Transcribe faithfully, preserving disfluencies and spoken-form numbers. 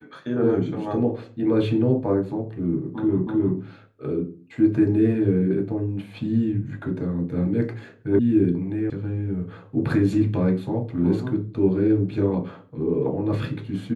pris le même Ouais, chemin. justement, imaginons par exemple euh, Mmh que, mh, mmh que euh, tu étais né euh, étant une fille, vu que tu es un, t'es un mec, euh, qui est né je dirais, euh, au Brésil par exemple, est-ce que mh. tu aurais, ou bien euh, en Afrique du Sud,